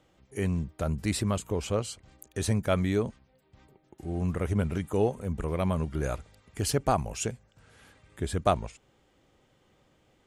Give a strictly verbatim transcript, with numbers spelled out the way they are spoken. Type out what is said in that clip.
en tantísimas cosas, es en cambio un régimen rico en programa nuclear. Que sepamos, ¿eh? Que sepamos.